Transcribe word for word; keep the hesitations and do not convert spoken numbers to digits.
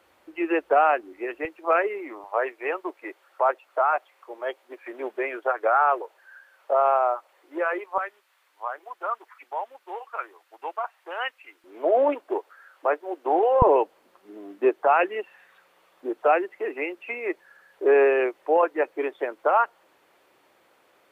de detalhes. E a gente vai, vai vendo que parte tática, como é que definiu bem o Zagallo. Ah, e aí vai, vai mudando. O futebol mudou, cara. Mudou bastante. Muito. Mas mudou detalhes, detalhes que a gente é, pode acrescentar